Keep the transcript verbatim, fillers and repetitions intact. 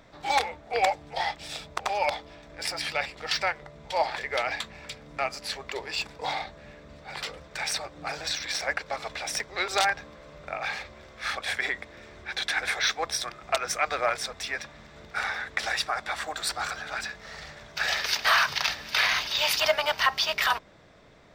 Oh, oh, oh. Ist das vielleicht ein Gestank? Oh, egal. Nase zu und durch. Oh. Also, das soll alles recycelbarer Plastikmüll sein? Ja, von wegen. Total verschmutzt und alles andere als sortiert. Gleich mal ein paar Fotos machen, warte. Hier ist jede Menge Papierkram.